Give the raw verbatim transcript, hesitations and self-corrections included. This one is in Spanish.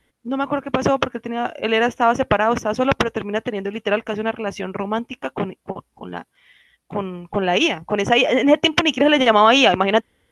No me acuerdo qué pasó porque él, tenía, él era, estaba separado, estaba solo, pero termina teniendo literal casi una relación romántica con, con, con la, con, con la I A, con esa I A. En ese tiempo ni siquiera se le llamaba I A, imagínate